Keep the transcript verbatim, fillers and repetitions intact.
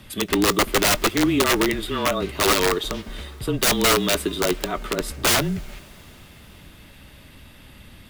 Let's make a logo for that. But here we are. We're just going to write like hello or some, some dumb little message like that. Press done.